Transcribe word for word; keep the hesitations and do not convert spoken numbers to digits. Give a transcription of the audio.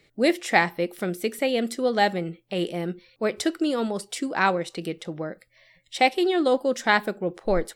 with traffic from six a.m. to eleven a.m., where it took me almost two hours to get to work. Checking your local traffic reports